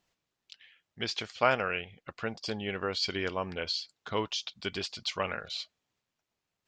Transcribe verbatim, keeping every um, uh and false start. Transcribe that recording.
Mister Flannery, a Princeton University alumnus, coached the distance runners.